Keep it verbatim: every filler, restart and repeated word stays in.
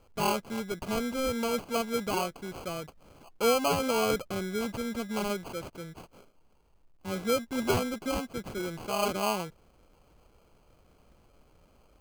Darcy, the tender and most lovely Darcy, said, O my lord and regent of my existence, I hid behind the prophecy and sighed on.